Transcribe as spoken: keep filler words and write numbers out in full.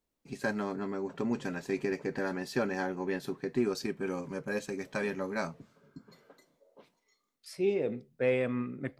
Quizás no, no me gustó mucho, no sé si quieres que te la mencione, es algo bien subjetivo, sí, pero me parece que está bien logrado. Sí, eh, me,